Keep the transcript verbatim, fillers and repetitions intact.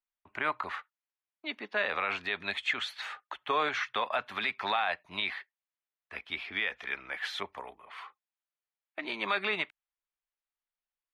упреков, не питая враждебных чувств к той, что отвлекла от них таких ветреных супругов. Они не могли не